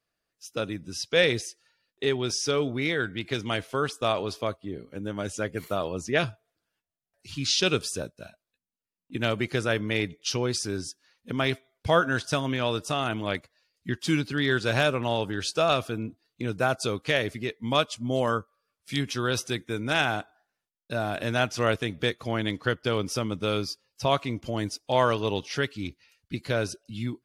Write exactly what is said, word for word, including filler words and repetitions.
studied the space, it was so weird because my first thought was, fuck you. And then my second thought was, yeah, he should have said that, you know, because I made choices. And my partner's telling me all the time, like, you're two to three years ahead on all of your stuff. And, you know, that's okay. If you get much more futuristic than that, uh, and that's where I think Bitcoin and crypto and some of those talking points are a little tricky, because you